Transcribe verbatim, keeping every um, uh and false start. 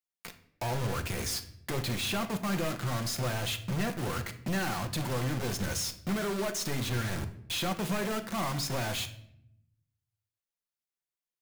all lowercase. Go to shopify.com slash network now to grow your business, no matter what stage you're in. Shopify.com slash